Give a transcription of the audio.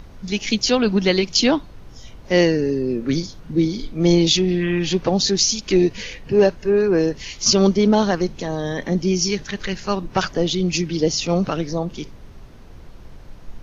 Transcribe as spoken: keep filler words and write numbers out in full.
de l'écriture, le goût de la lecture. Euh, oui, oui, mais je, je pense aussi que peu à peu, euh, si on démarre avec un, un désir très très fort de partager une jubilation, par exemple, qui est